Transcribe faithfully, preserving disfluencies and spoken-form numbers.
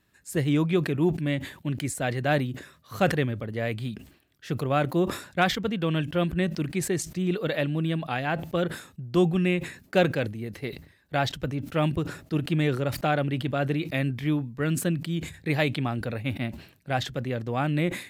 सहयोगियों के रूप में उनकी साझेदारी खतरे में पड़ जाएगी। शुक्रवार को राष्ट्रपति डोनाल्ड ट्रंप ने तुर्की से स्टील और एल्युमिनियम आयात पर दोगुने कर कर दिए थे। राष्ट्रपति ट्रंप तुर्की में गिरफ्तार अमेरिकी पादरी एंड्रयू ब्रंसन की रिहाई की मांग कर रहे हैं। राष्ट्रपति एर्दोआन ने